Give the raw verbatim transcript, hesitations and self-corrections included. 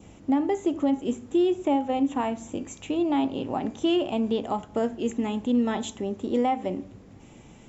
Number sequence is T seven five six three nine eight one K and date of birth is nineteenth March twenty eleven.